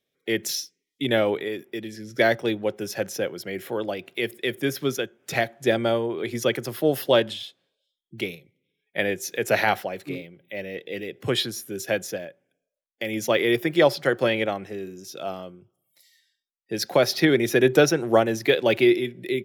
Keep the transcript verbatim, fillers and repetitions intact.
It's, you know, it, it is exactly what this headset was made for. Like, if if this was a tech demo, he's like, it's a full-fledged game, and it's it's a Half-Life game, and it and it pushes this headset. And he's like, I think he also tried playing it on his um, his Quest two, and he said it doesn't run as good. Like, it, it, it